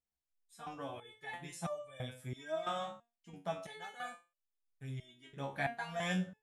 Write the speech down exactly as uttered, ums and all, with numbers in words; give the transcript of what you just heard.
Xong rồi càng đi sâu về phía trung tâm trái đất á, thì nhiệt độ càng tăng lên.